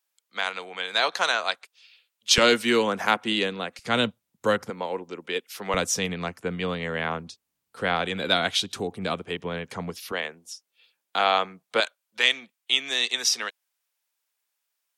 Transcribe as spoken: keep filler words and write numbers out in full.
man and a woman, and they were kind of like jovial and happy, and like kind of broke the mold a little bit from what I'd seen in like the milling around crowd, in that they were actually talking to other people and had come with friends. Um, but then in the in the cinema,